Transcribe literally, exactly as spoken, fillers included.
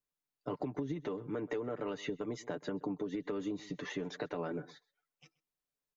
El compositor manté una relació d'amistats amb compositors i institucions catalanes.